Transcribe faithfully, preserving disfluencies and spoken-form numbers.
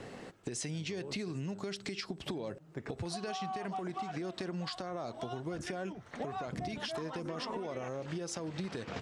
Dhe se një gjë e tillë nuk është keq kuptuar. Opozita është një term politik dhe jo term ushtarak, por kur bëhet fjalë për praktik, Shtetet e Bashkuara, Arabia Saudite